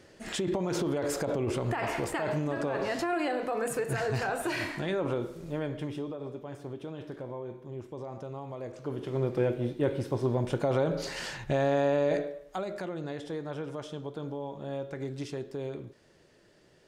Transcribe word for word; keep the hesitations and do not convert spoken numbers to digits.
Czyli pomysłów jak z kapeluszem. Tak, tak, tak, no dokładnie. To... Czarujemy pomysły cały czas. No i dobrze, nie wiem, czy mi się uda, drodzy Państwo, wyciągnąć te kawały już poza anteną, ale jak tylko wyciągnę, to w jaki sposób Wam przekażę. Eee, ale Karolina, jeszcze jedna rzecz właśnie, bo tym, bo e, tak jak dzisiaj Ty